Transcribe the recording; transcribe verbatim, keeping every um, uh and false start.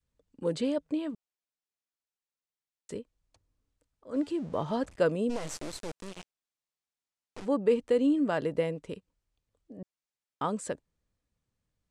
مجھے اپنے سے ان کی بہت کمی محسوس ہوتی ہے۔ وہ بہترین والدین تھے، مانگ سکتے